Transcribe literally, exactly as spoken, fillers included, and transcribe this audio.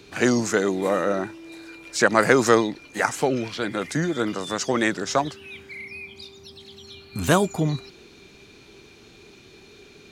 Heel veel, uh, zeg maar heel veel ja, vogels en natuur en dat was gewoon interessant. Welkom